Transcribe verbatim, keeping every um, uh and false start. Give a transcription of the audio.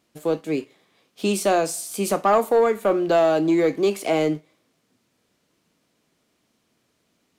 foot three. He's a he's a power forward from the New York Knicks, and